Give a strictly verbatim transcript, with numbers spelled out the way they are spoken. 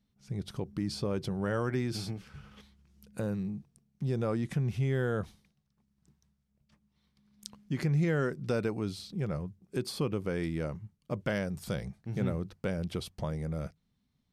I think it's called B-Sides and Rarities. Mm-hmm. And, you know, you can hear you can hear that it was, you know, it's sort of a um, a band thing, mm-hmm. you know, the band just playing in a